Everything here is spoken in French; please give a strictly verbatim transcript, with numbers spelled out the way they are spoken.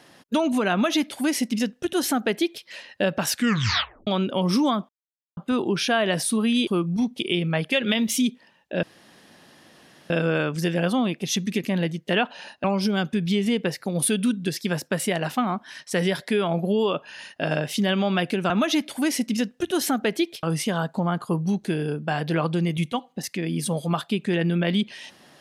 Donc voilà, moi j'ai trouvé cet épisode plutôt sympathique euh, parce que on, on joue un, un peu au chat et la souris entre Book et Michael, même si euh, euh, vous avez raison, et je ne sais plus, quelqu'un l'a dit tout à l'heure, l'enjeu est un peu biaisé parce qu'on se doute de ce qui va se passer à la fin, hein. C'est-à-dire que en gros, euh, finalement Michael va... Moi j'ai trouvé cet épisode plutôt sympathique, réussir à convaincre Book euh, bah, de leur donner du temps parce qu'ils ont remarqué que l'anomalie